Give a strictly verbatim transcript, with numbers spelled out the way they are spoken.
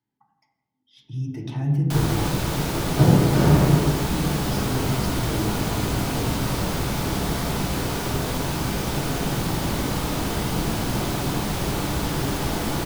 He decanted the